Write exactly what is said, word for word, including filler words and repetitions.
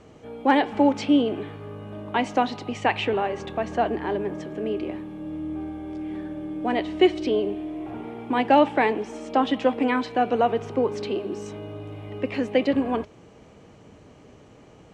When at fourteen, I started to be sexualized by certain elements of the media. When at fifteen, my girlfriends started dropping out of their beloved sports teams because they didn't want